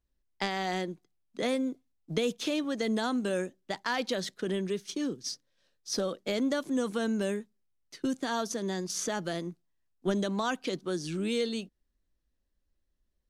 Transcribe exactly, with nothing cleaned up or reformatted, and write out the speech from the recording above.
And then they came with a number that I just couldn't refuse. So end of November two thousand seven, when the market was really